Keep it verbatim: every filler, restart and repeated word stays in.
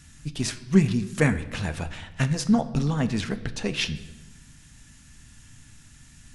He is really very clever and has not belied his reputation.